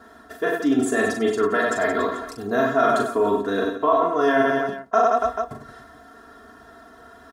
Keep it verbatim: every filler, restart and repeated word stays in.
fifteen centimeter rectangle. You now have to fold the bottom layer up